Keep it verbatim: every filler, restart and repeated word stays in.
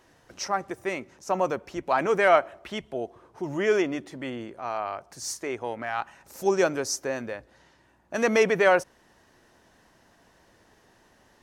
I'm trying to think some other people. I know there are people who really need to be uh, to stay home, and I fully understand that. And then maybe there are